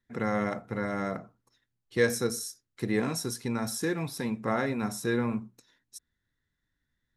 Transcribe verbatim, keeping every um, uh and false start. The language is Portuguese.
Para para que essas crianças que nasceram sem pai, nasceram